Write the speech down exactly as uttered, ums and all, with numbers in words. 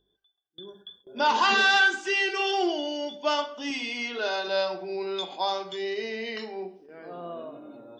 محاسنه فقيل له الحبيب